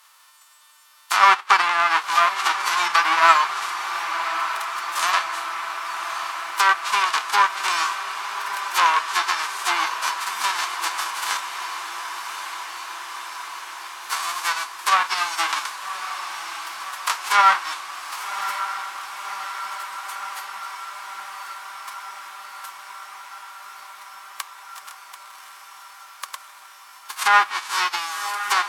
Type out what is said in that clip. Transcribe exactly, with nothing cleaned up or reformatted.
I was putting out as much as anybody else. thirteen to fourteen volts you're going to see a tremendous difference. I'm going to plug in the charger. Charge is reading